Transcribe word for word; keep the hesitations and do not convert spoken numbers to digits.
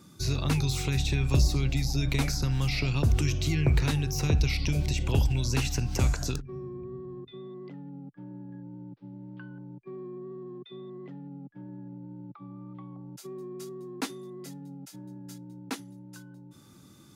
Diese Angriffsfläche, was soll diese Gangstermasche? Hab durch Dealen keine Zeit, das stimmt, ich brauch nur sechzehn Takte.